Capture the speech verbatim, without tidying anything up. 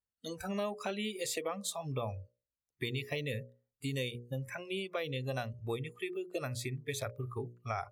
नोंथांनाव खालि एसेबां सम दं, बेनिखायनो दिनै नोंथांनि बायनो गोनां बयनिख्रुइबो गोनांसिन बेसादफोरखौ ला।